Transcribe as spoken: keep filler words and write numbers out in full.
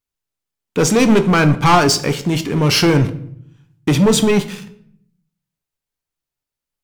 Das Leben mit meinem Pa ist echt nicht immer schön. Ich muss mich...